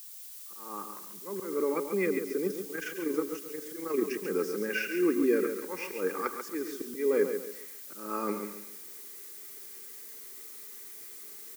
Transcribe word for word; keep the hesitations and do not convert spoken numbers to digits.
A mnogo je verovatnije da se nisu mešali zato što nisu imali čime da se mešaju, jer prošle akcije su bile